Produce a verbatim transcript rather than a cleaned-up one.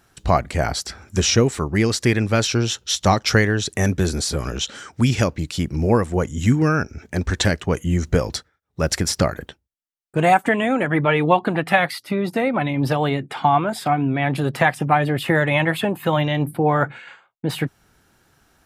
Podcast, the show for real estate investors, stock traders, and business owners. We help you keep more of what you earn and protect what you've built. Let's get started. Good afternoon, everybody. Welcome to Tax Tuesday. My name is Elliot Thomas. I'm the manager of the tax advisors here at Anderson, filling in for Mister